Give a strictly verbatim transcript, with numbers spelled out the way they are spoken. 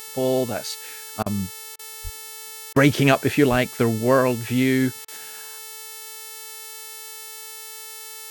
people, that's um, breaking up, if you like, their worldview.